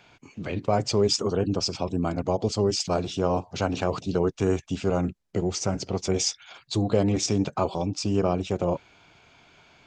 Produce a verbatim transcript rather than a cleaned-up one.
weltweit so ist oder eben, dass es halt in meiner Bubble so ist, weil ich ja wahrscheinlich auch die Leute, die für einen Bewusstseinsprozess zugänglich sind, auch anziehe, weil ich ja da